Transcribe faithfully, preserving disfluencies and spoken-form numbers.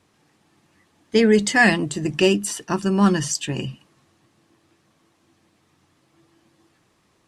They returned to the gates of the monastery.